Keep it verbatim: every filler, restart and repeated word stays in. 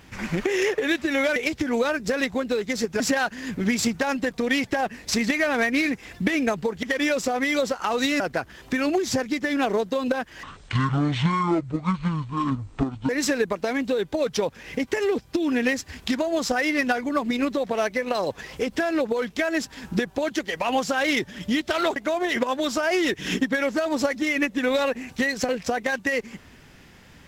En este lugar, este lugar, ya les cuento de qué se trata. Sea visitantes, turistas, si llegan a venir, vengan, porque queridos amigos, audiencia, pero muy cerquita hay una rotonda que no llega porque es el departamento de Pocho. Están los túneles que vamos a ir en algunos minutos para aquel lado. Están los volcanes de Pocho que vamos a ir. Y están los que comen y vamos a ir. Y pero estamos aquí en este lugar que es Salzacate.